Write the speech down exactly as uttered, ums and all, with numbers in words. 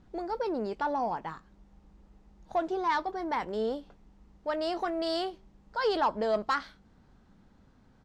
มึงก็เป็นอย่างนี้ตลอดอ่ะคนที่แล้วก็เป็นแบบนี้วันนี้คนนี้ก็อีหลอบเดิมปะ